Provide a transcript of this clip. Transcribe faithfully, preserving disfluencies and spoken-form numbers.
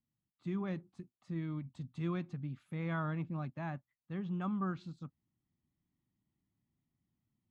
do it to to do it to be fair or anything like that. There's numbers to support